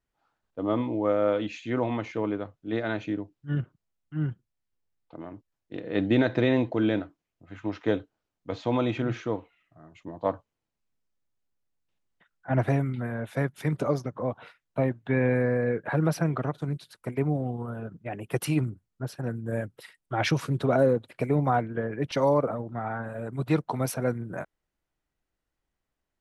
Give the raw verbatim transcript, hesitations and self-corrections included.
تمام، ويشيلوا هم الشغل ده، ليه انا اشيله؟ مم. مم. تمام، ادينا تريننج كلنا مفيش مشكله، بس هم اللي يشيلوا مم. الشغل، أنا مش معترض. انا فاهم آه، فاهم فهمت قصدك اه. طيب آه، هل مثلا جربتوا ان انتوا تتكلموا آه، يعني كتيم مثلا آه، مع، شوف انتوا بقى بتتكلموا مع الاتش ار او مع مديركم مثلا